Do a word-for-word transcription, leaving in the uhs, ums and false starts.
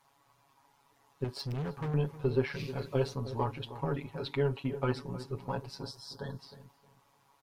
Its near-permanent position as Iceland's largest party has guaranteed Iceland's Atlanticist stance.